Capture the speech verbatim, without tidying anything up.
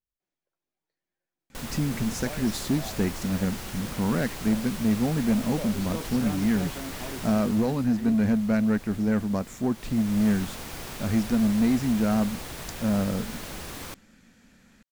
fifteen consecutive sweepstakes, and if I'm correct, they've been, they've only been open for about twenty years. Uh, Roland has been the head band director for there for about fourteen years. Uh, he's done an amazing job. Uh,